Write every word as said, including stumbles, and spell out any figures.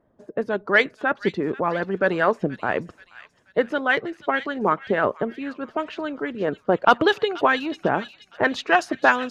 is a great substitute while everybody else imbibes. It's a lightly sparkling mocktail infused with functional ingredients like uplifting guayusa and stress-balanced